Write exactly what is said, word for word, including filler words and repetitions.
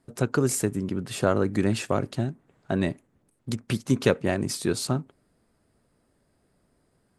Takıl istediğin gibi dışarıda güneş varken. Hani git piknik yap yani istiyorsan.